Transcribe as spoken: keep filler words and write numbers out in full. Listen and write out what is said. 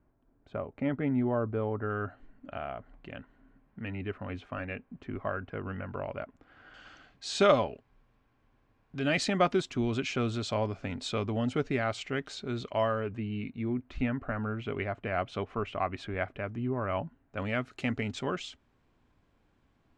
So camping U R builder, uh, again, many different ways to find it. Too hard to remember all that. So the nice thing about this tool is it shows us all the things. So the ones with the asterisks is, are the U T M parameters that we have to have. So first, obviously, we have to have the U R L. Then we have campaign source.